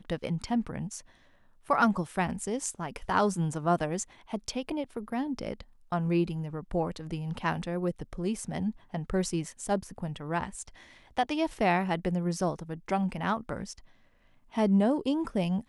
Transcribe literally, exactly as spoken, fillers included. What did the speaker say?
act of intemperance, for Uncle Francis, like thousands of others, had taken it for granted, on reading the report of the encounter with the policeman and Percy's subsequent arrest, that the affair had been the result of a drunken outburst, had no inkling